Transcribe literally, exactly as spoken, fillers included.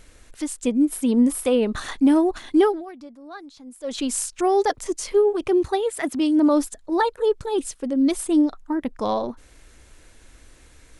Breakfast didn't seem the same. No, no more did lunch, and so she strolled up to Two Wickham Place as being the most likely place for the missing article.